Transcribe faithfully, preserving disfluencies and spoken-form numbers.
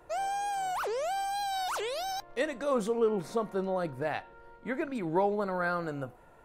And it goes a little something like that. You're going to be rolling around in the